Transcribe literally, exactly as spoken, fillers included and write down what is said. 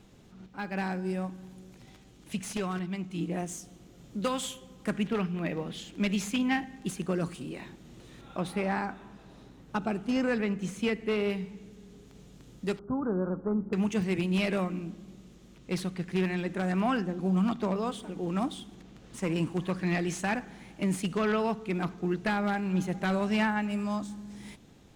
agravio, ficciones, mentiras. Dos capítulos nuevos, medicina y psicología. O sea, a partir del veintisiete de octubre, de repente muchos devinieron esos que escriben en letra de molde, algunos, no todos, algunos, sería injusto generalizar, en psicólogos que me ocultaban mis estados de ánimos,